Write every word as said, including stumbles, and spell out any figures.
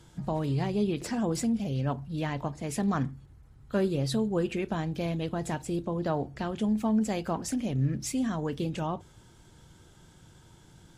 播而家係一月七號星期六，以下係國際新聞。據耶穌會主辦嘅美國雜誌報導，教宗方濟各星期五私下會見咗